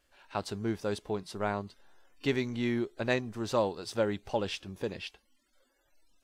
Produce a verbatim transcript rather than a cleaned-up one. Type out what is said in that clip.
how to move those points around, giving you an end result that's very polished and finished.